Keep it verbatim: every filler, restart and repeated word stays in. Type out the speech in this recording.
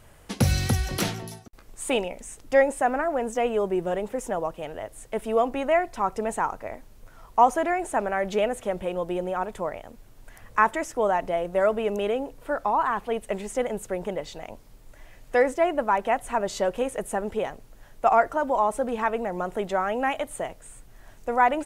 Seniors, during Seminar Wednesday, you will be voting for snowball candidates. If you won't be there, talk to Miz Alliker. Also during seminar, Janice campaign will be in the auditorium. After school that day, there will be a meeting for all athletes interested in spring conditioning. Thursday, the Vikettes have a showcase at seven p m The Art Club will also be having their monthly drawing night at six. The Writing